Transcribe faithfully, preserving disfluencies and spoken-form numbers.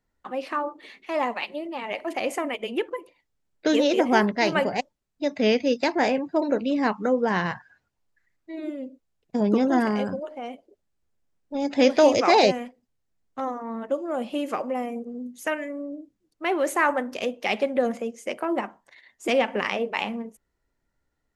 hay không, hay là bạn như nào để có thể sau này được giúp ấy, Tôi kiểu nghĩ kiểu là thế hoàn cảnh nhưng mà của em như thế thì chắc là em không được đi học đâu bà. ừ, Kiểu như cũng có là thể cũng có thể nghe nhưng thấy mà hy tội vọng thế. là ờ, đúng rồi, hy vọng là sau mấy bữa sau mình chạy chạy trên đường thì sẽ có gặp sẽ gặp lại bạn.